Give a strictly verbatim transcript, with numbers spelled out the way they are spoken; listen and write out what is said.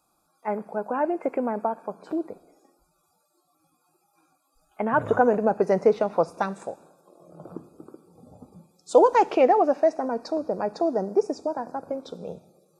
And I haven't taken my bath for two days. And I have wow. to come and do my presentation for Stanford. So when I came, that was the first time I told them. I told them, this is what has happened to me.